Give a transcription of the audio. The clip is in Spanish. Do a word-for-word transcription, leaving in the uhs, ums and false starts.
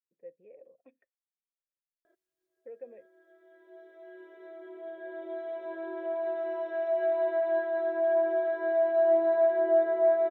Prefiero. Creo que me...